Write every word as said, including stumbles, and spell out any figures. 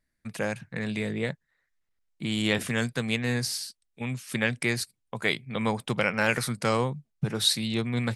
entrar en el día a día. Y al final también es un final que es, ok, no me gustó para nada el resultado, pero sí yo me